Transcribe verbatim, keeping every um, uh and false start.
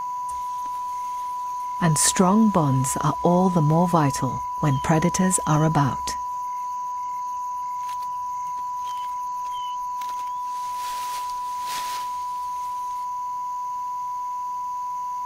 And strong bonds are all the more vital when predators are about.